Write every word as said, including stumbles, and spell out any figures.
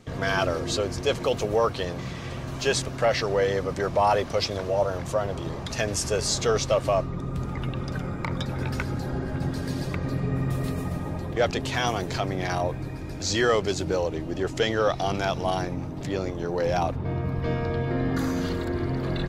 matter, so it's difficult to work in. Just the pressure wave of your body pushing the water in front of you tends to stir stuff up. You have to count on coming out zero visibility with your finger on that line, feeling your way out.